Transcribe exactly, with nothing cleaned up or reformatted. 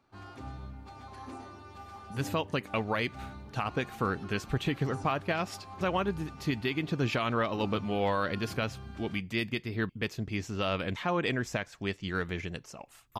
This felt like a ripe topic for this particular podcast. I wanted to, to dig into the genre a little bit more and discuss what we did get to hear bits and pieces of and how it intersects with Eurovision itself.